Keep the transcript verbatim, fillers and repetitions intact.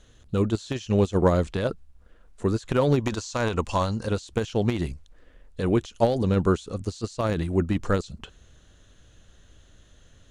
No decision was arrived at, for this could only be decided upon at a special meeting, at which all the members of the society would be present.